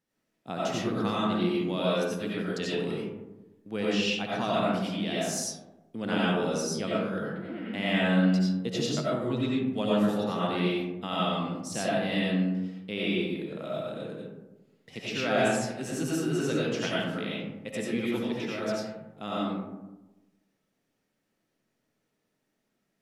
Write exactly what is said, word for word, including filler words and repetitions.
uh, to her comedy was The Vicar of Dibley, which I caught on P B S when I was younger. And it's just a really wonderful comedy um, set in a uh, picturesque, this is, this, is, this is a trend for me. It's a beautiful picturesque um,